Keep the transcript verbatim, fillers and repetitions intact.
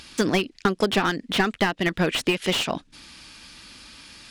Instantly, Uncle John jumped up and approached the official.